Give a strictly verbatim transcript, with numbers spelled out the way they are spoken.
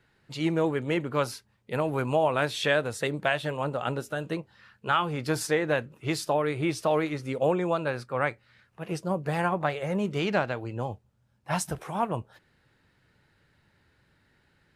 Gmail with me because, you know, we more or less share the same passion, want to understand things. Now he just say that his story, his story is the only one that is correct. But it's not backed out by any data that we know. That's the problem.